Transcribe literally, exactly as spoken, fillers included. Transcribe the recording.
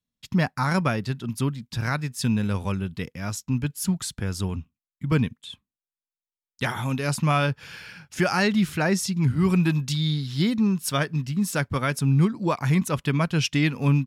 nicht mehr arbeitet und so die traditionelle Rolle der ersten Bezugsperson übernimmt. Ja, und erstmal für all die fleißigen Hörenden, die jeden zweiten Dienstag bereits um null Uhr eins auf der Matte stehen und